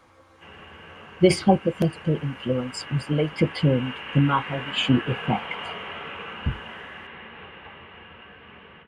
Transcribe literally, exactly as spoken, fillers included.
This hypothetical influence was later termed the Maharishi effect.